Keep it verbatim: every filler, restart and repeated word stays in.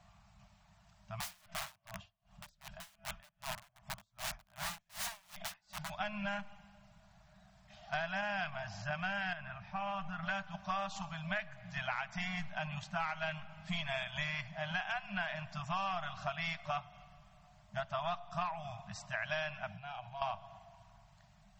يحسب أن آلام الزمان الحاضر لا تقاس بالمجد العتيد أن يستعلن فينا. ليه؟ لأن انتظار الخليقة يتوقع استعلان أبناء الله.